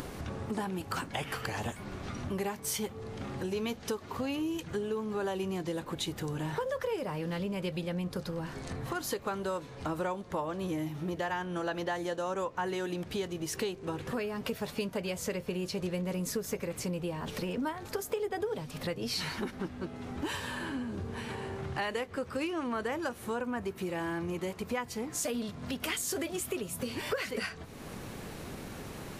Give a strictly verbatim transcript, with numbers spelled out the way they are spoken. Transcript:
Dammi qua. Ecco, cara. Grazie. Li metto qui, lungo la linea della cucitura. Quando creerai una linea di abbigliamento tua? Forse quando avrò un pony e mi daranno la medaglia d'oro alle Olimpiadi di skateboard. Puoi anche far finta di essere felice di vendere insulse creazioni di altri, ma il tuo stile da dura ti tradisce. Ed ecco qui un modello a forma di piramide. Ti piace? Sei il Picasso degli stilisti. Guarda. Sì.